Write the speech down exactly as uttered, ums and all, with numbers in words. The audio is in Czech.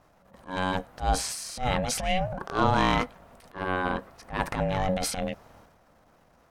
Uh, to si nemyslím, ale uh, zkrátka měli by si